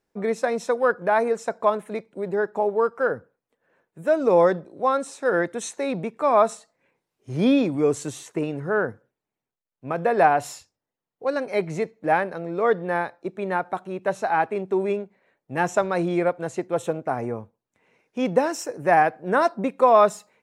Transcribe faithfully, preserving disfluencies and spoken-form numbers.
resign sa work dahil sa conflict with her co-worker. The Lord wants her to stay because He will sustain her. Madalas, walang exit plan ang Lord na ipinapakita sa atin tuwing nasa mahirap na sitwasyon tayo. He does that not because